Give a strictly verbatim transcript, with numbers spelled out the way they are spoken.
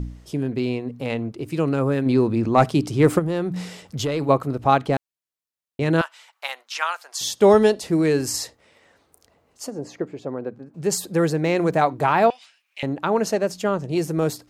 human being. And if you don't know him, you will be lucky to hear from him. Jay, welcome to the podcast. Anna and Jonathan Stormont, who is, it says in scripture somewhere that this there is a man without guile. And I want to say that's Jonathan. He is the most